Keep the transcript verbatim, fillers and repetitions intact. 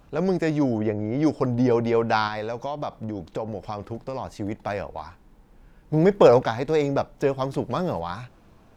แล้วมึงจะอยู่อย่างนี้อยู่คนเดียวเดียวดายแล้วก็แบบอยู่จมกับความทุกข์ตลอดชีวิตไปเหรอวะมึงไม่เปิดโอกาสให้ตัวเองแบบเจอความสุขมั้งเหรอวะ